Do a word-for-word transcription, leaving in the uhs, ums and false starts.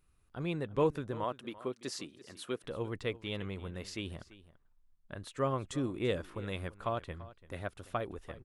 I mean that both of them ought to be quick to see and swift to overtake the enemy when they see him, and strong too if, when they have caught him, they have to fight with him.